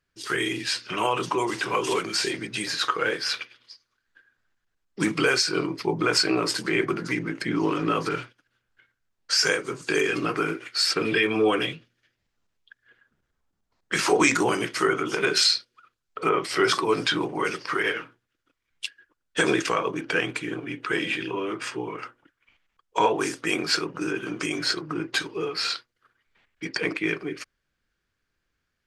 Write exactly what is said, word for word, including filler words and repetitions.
praise, and all the glory to our Lord and Savior, Jesus Christ. We bless him for blessing us to be able to be with you on another Sabbath day, another Sunday morning. Before we go any further, let us uh, first go into a word of prayer. Heavenly Father, we thank you and we praise you, Lord, for always being so good and being so good to us. We thank you, Heavenly Father.